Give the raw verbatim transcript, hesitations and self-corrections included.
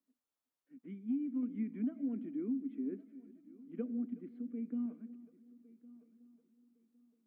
The evil you do not want to do, which is, you don't want to disobey God.